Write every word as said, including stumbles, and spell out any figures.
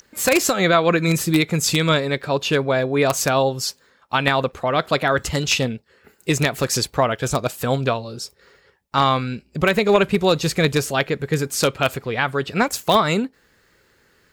say something about what it means to be a consumer in a culture where we ourselves are now the product. Like, our attention is Netflix's product. It's not the film dollars. Um, but I think a lot of people are just going to dislike it because it's so perfectly average, and that's fine.